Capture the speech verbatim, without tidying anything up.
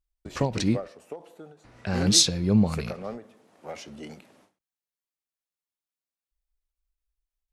property and save your money.